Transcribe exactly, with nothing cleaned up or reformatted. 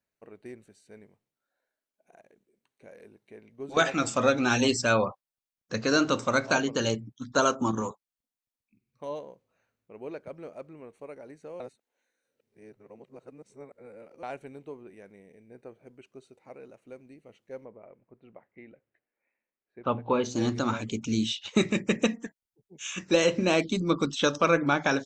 مرتين في السينما. ك- كان الجزء واحنا الاول اتفرجنا عليه سوا. ده كده انت اتفرجت اه عليه ما تلات تلات مرات. اه ما انا بقول لك قبل قبل ما نتفرج عليه سوا. إيه، رمضان اللي خدنا السنة. أنا أنا عارف ان انتوا ب- يعني ان انت ما بتحبش قصة حرق الافلام دي، فعشان كده ما, بقى ما كنتش بحكي لك. طب سيبنا كويس ان انت نتفاهم ما يعني. حكيتليش. لان اكيد ما كنتش هتفرج معاك على